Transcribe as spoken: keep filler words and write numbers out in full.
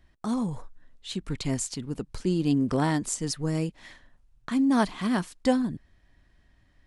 "Oh," she protested with a pleading glance his way, "I'm not half done."